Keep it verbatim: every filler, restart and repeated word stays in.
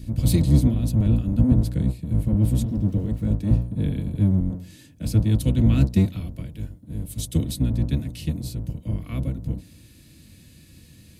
præcis lige så meget som alle andre mennesker, ikke? For hvorfor skulle du dog ikke være det? Øh, øh, altså, det, jeg tror, det er meget det arbejde. Øh, forståelsen af det, den erkendelse på, og arbejde på.